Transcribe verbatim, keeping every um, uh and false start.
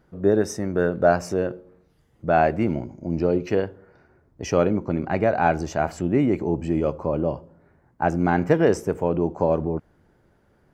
برسیم به بحث بعدیمون، اون جایی که اشاره میکنیم اگر ارزش افزوده یک ابژه یا کالا از منطق استفاده و کاربرد